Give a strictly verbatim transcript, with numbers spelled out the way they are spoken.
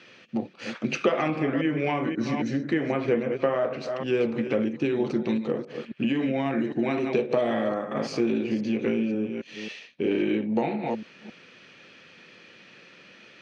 Bon, en tout cas, entre lui et moi, vu, vu que moi, j'aimais pas tout ce qui est brutalité et autres, donc euh, lui et moi, le courant n'était pas assez, je dirais, euh, bon.